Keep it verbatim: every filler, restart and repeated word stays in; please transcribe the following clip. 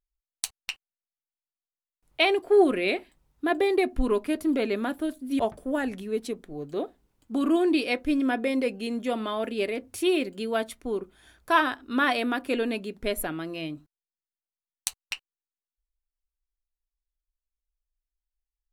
En kure ma bende pur oket mbele mathoth ji okwal gi weche puodho? Burundi e piny ma bende gin joma oriere tir gi wach pur ka ma ema kelo negi pesa mang'eny.